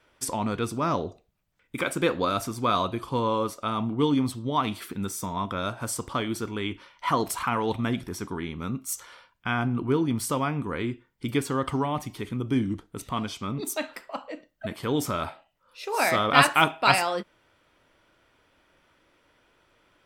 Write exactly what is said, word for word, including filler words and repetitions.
dishonoured as well. It gets a bit worse as well, because um, William's wife in the saga has supposedly helped Harold make this agreement, and William's so angry, he gives her a karate kick in the boob as punishment. Oh my god. And it kills her. Sure, so, that's as, as, biology.